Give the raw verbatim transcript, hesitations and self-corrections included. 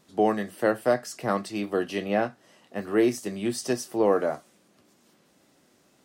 Born in Fairfax County, Virginia, and raised in Eustis, Florida.